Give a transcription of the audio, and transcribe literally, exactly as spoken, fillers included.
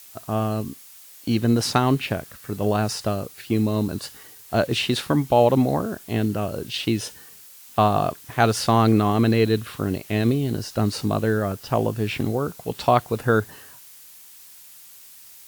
um, even the sound check for the last uh, few moments. Uh, she's from Baltimore, and uh, she's uh, had a song nominated for an Emmy and has done some other uh, television work. We'll talk with her